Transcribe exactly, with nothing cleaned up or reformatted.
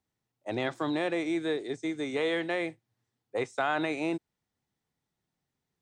And then from there, they either it's either yay or nay. They sign they end.